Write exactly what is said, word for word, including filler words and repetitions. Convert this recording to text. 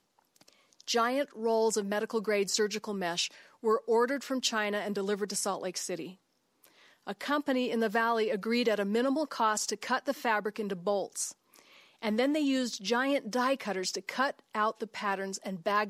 Giant rolls of medical-grade surgical mesh were ordered from China and delivered to Salt Lake City. A company in the valley agreed at a minimal cost to cut the fabric into bolts, and then they used giant die cutters to cut out the patterns and bag